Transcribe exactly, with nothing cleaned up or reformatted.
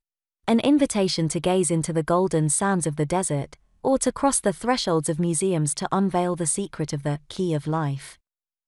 An invitation to gaze into the golden sands of the desert, or to cross the thresholds of museums to unveil the secret of the key of life.